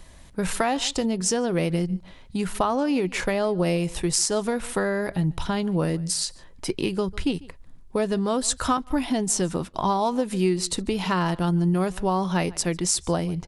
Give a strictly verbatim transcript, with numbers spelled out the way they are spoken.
Refreshed and exhilarated, you follow your trail way through silver fir and pine woods to Eagle Peak, where the most comprehensive of all the views to be had on the North Wall Heights are displayed.